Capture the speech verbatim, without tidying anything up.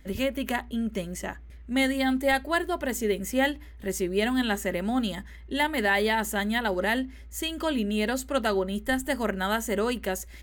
energética intensa. Mediante acuerdo presidencial, recibieron en la ceremonia la medalla Hazaña Laboral cinco linieros protagonistas de jornadas heroicas